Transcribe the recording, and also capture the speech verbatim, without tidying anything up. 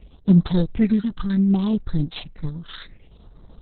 interpreted upon my principles.